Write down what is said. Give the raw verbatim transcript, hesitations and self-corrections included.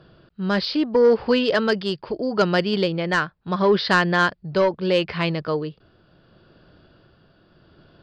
ꯃꯁꯤꯕꯨ ꯍꯨꯏ ꯑꯃꯒꯤ ꯈꯨꯎꯒ ꯃꯔꯤ ꯂꯩꯅꯅ ꯃꯍꯧꯁꯥꯅ ꯗꯣꯒꯂꯦꯒ ꯍꯥꯏꯅ ꯀꯧꯏ꯫